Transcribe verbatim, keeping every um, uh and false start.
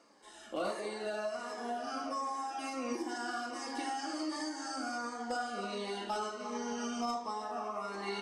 وإذا ألقوا منها مكانا ضيقا مقرنا